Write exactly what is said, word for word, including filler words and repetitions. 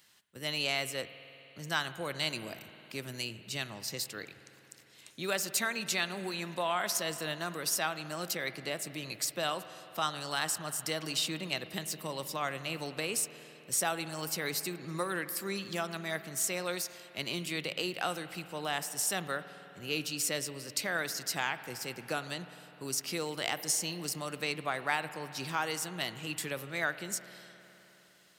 But then he adds that it's not important anyway, given the general's history. U S Attorney General William Barr says that a number of Saudi military cadets are being expelled following last month's deadly shooting at a Pensacola, Florida naval base. The Saudi military student murdered three young American sailors and injured eight other people last December. And the A G says it was a terrorist attack. They say the gunman who was killed at the scene was motivated by radical jihadism and hatred of Americans.